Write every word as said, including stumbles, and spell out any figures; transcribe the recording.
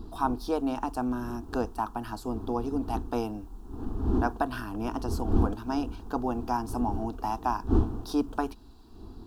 ความเครียดนี้อาจจะมาเกิดจากปัญหาส่วนตัวที่คุณแท็กเป็นแล้วปัญหานี้อาจจะส่งผลทำให้กระบวนการสมองของคุณแท็กอะคิดไป